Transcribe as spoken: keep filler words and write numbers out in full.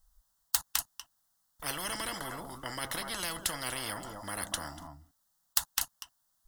Aluora marambulu omakre gi lew tong' ariyo maratong'.